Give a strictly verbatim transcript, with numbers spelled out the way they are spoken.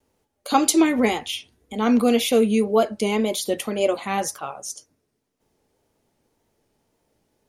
Come to my ranch, and I'm going to show you what damage the tornado has caused.